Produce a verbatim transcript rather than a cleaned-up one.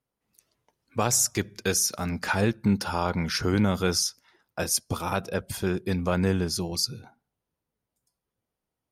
Was gibt es an kalten Tagen Schöneres als Bratäpfel in Vanillesoße?